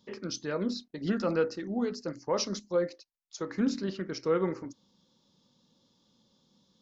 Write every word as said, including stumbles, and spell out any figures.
Insektensterbens beginnt an der T U jetzt ein Forschungsprojekt zur künstlichen Bestäubung von